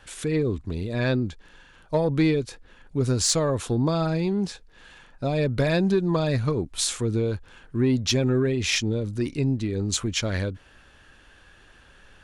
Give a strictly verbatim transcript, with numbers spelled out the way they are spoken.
failed me, and, albeit with a sorrowful mind, I abandoned my hopes for the regeneration of the Indians which I had